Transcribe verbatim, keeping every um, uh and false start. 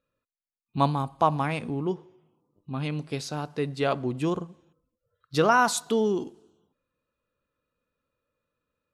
mamapa mae uluh mahe mukesa teja bujur jelas tuh